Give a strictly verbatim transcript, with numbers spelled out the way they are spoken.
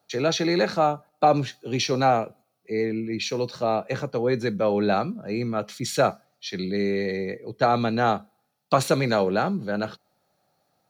שאלה שלי אליך, פעם ראשונה לשאול אותך איך אתה רואה את זה בעולם, האם התפיסה של אותה אמנה פסה מן העולם, ואנחנו